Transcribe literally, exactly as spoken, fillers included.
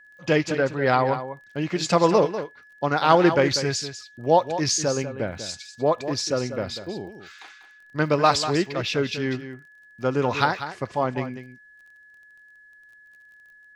updated every hour, and you could just have a look on an hourly basis. What is selling best? What is selling best? Ooh. Remember last week I showed you the little hack for finding